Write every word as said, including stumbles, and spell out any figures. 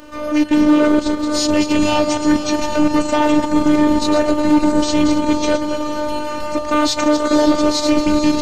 Weeping willows, snaking out creatures, refined for years like a beautiful seeming the gem. The past was all of us seeming